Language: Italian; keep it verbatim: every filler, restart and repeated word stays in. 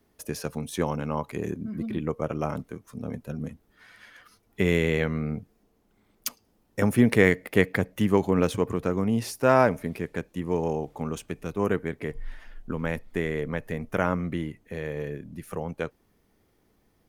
stessa funzione, no? Che di grillo parlante fondamentalmente. E, um, è un film che, che è cattivo con la sua protagonista, è un film che è cattivo con lo spettatore perché lo mette, mette entrambi eh, di fronte a